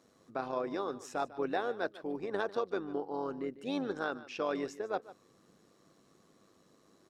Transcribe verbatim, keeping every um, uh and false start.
بهایان سب و لعن و توهین حتی به معاندین هم شایسته و